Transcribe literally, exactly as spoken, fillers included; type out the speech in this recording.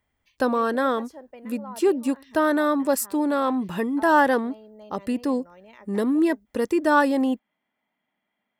उत्तमानां विद्युद्युक्तानां वस्तूनां भण्डारम्, अपि तु नम्यप्रतिदायनी।